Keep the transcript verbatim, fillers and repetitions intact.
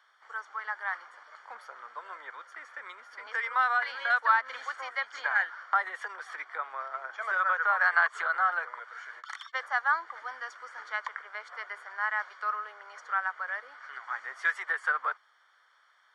cu război la graniță. Cum să nu? Domnul Miruță este ministru interimar al cu atribuții de pline. Da. Haideți să nu stricăm uh, sărbătoarea națională. Cu... Veți avea un cuvânt de spus în ceea ce privește desemnarea viitorului ministru al apărării? Nu, haideți, e o zi de sărbătoare.